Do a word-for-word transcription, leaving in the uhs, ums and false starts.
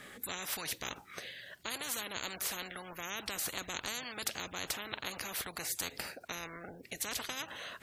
war furchtbar. Eine seiner Amtshandlungen war, dass er bei allen Mitarbeitern, Einkauf, Logistik ähm, et cetera